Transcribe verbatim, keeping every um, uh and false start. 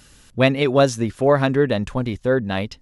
When it was the four hundred and twenty-third night,